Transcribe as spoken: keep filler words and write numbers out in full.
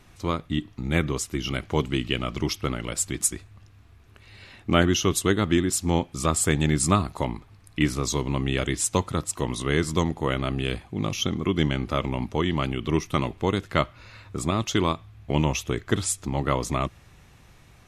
i nedostižne podvige na društvenoj lestvici. Najviše od svega bili smo zasenjeni znakom, izazovnom i aristokratskom zvezdom koja nam je u našem rudimentarnom poimanju društvenog poretka značila ono što je krst mogao značiti.